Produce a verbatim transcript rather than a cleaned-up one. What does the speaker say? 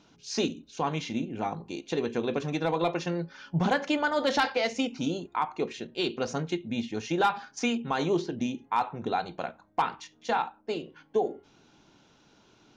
सी स्वामी श्री राम के। चलिए बच्चों अगले प्रश्न की तरफ। अगला प्रश्न, भरत की मनोदशा कैसी थी? आपके ऑप्शन ए प्रसन्नचित, बी जोशीला, सी मायूस, डी आत्मग्लानि परक। पांच, चार, तीन, दो।